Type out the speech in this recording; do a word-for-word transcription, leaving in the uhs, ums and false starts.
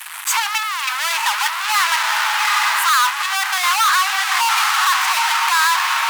ใช่ไม่มีเว้ยแต่ว่าเนี่ยมันสามเดือนแล้วอะเอาเงินพวกนี้มาตัดสิทธิ์จัดการ